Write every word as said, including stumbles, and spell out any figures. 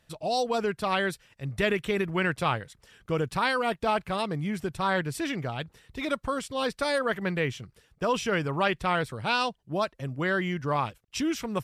all-weather tires, and dedicated winter tires. Go to Tire Rack dot com and use the Tire Decision Guide to get a personalized tire recommendation. They'll show you the right tires for how, what, and where you drive. Choose from the